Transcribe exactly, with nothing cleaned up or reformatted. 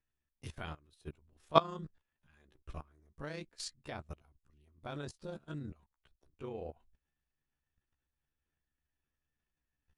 He found a suitable farm, and applying the brakes, gathered up William Bannister and knocked at the door.